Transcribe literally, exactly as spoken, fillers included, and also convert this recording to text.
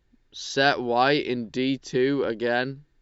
Set white in D two again.